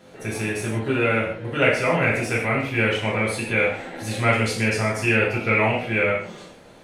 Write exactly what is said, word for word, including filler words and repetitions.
C'est beaucoup de beaucoup d'action, mais c'est fun. Puis euh, je suis content aussi que physiquement, je me suis bien senti euh, tout le long. Puis euh,